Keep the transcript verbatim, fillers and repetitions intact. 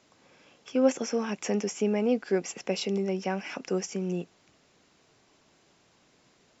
he was also heartened to see many groups especially the young help those in need